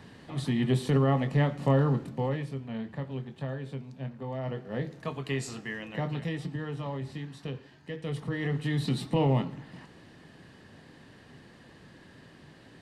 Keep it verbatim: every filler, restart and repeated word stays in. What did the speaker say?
So you just sit around the campfire with the boys and a couple of guitars and, and go at it, right? A couple of cases of beer in there. A couple of cases of beer always seems to get those creative juices flowing.